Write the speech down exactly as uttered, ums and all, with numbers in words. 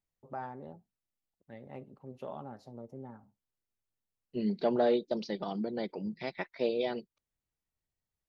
cấp ba nữa. Đấy, anh cũng không rõ là trong đó thế nào. Ừ, trong đây trong Sài Gòn bên này cũng khá khắt khe anh.